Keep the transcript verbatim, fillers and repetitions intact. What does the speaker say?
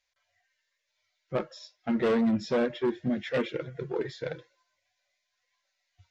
"But I'm going in search of my treasure," the boy said.